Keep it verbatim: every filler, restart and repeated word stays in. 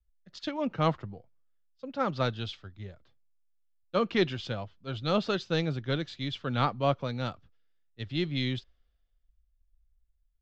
It's too uncomfortable. Sometimes I just forget. Don't kid yourself. There's no such thing as a good excuse for not buckling up. If you've used